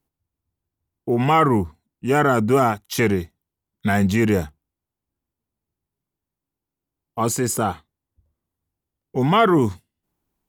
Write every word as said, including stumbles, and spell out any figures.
Umaru Yar'Adua chịrị Nigeria. Ọsịsa: Umaru